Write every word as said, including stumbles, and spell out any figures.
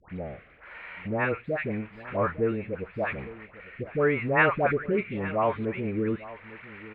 small. Nanoseconds are billions of a second. The phrase nanofabrication involves making really